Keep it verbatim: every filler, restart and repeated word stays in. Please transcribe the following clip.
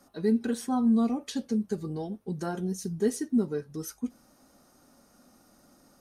Він прислав нарочитим тивном ударницю десять нових блискучих